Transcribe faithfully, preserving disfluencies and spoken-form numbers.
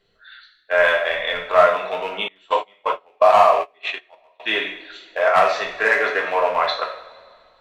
é, entrar num condomínio, se alguém pode roubar ou mexer com a moto dele, é, as entregas demoram mais para